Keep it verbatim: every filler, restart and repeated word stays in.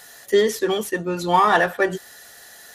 selon ses besoins, à la fois